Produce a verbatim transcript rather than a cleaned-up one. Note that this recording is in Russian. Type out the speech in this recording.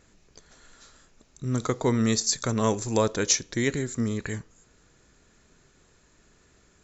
на каком месте канал влад а четыре в мире